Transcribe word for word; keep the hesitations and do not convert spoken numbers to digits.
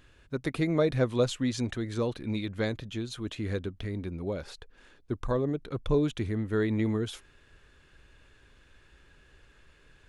That the king might have less reason to exult in the advantages which he had obtained in the West, the Parliament opposed to him very numerous